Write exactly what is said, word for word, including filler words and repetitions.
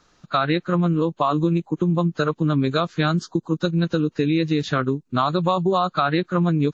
కార్యక్రమంలో పాల్గొని కుటుంబం తరపున మెగా ఫ్యాన్స్ కు కృతజ్ఞతలు తెలియజేశాడు నాగబాబు. ఆ కార్యక్రమం యొక్క